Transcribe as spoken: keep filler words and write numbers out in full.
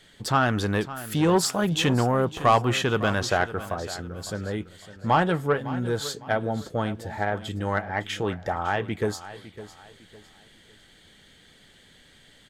times, and it feels like Jinora probably should have been a sacrifice in this, and they might have written this at one point to have Jinora actually die, because